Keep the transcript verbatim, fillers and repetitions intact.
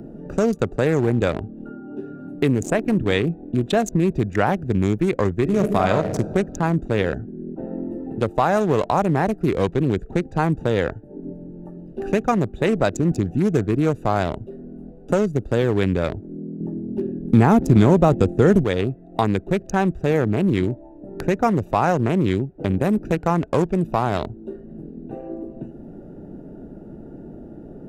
close the player window. In the second way, you just need to drag the movie or video file to QuickTime Player. The file will automatically open with QuickTime Player. Click on the play button to view the video file. Close the player window. Now to know about the third way, on the QuickTime Player menu, click on the File menu and then click on Open File.